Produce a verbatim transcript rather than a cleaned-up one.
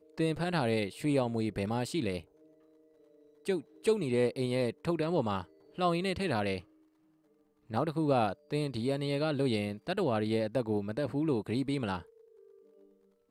တင်ဖမ်းထားတဲ့ရွှေရောင်မွေဘယ်မှာရှိလဲကျုပ်ကျုပ်နေတဲ့အိမ်ရဲ့ထုတ်တန်းပေါ်မှာလှောင်ရည်နဲ့ထည့်ထားတယ်နောက်တစ်ခုကတင်ဒီအန်ရကလွတ်ရင်တတ္တဝါရဲ့အသက်ကိုမတက်ဘူးလို့ဂရုပေးမလား